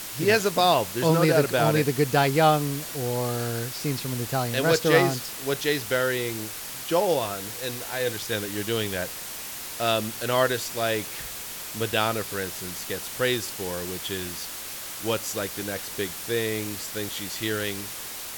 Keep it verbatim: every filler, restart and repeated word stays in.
He has evolved. There's only no doubt the, about only it. Only the Good Die Young or Scenes from an Italian and Restaurant. And what Jay's, what Jay's burying Joel on, and I understand that you're doing that, um, an artist like Madonna, for instance, gets praised for, which is what's like the next big thing, things she's hearing